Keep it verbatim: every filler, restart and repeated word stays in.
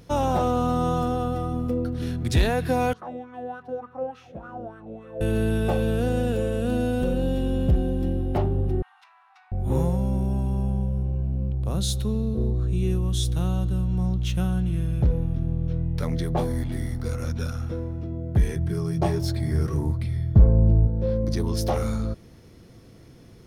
Где каждый он пастух, его стадо молчание. Там, где были города, пепел и детские руки, где был страх.